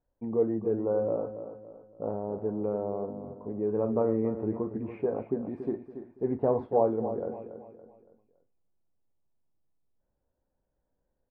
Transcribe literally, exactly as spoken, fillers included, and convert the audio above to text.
singoli del, eh, del, come dire, dell'andamento, dei colpi di scena, quindi sì, evitiamo spoiler magari.